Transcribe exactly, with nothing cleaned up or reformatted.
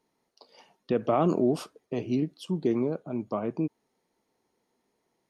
Der Bahnhof erhielt Zugänge an beiden